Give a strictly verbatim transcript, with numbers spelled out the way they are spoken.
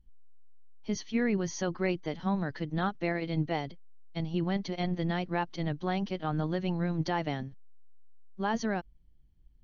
His fury was so great that Homer could not bear it in bed, and he went to end the night wrapped in a blanket on the living room divan. Lazarus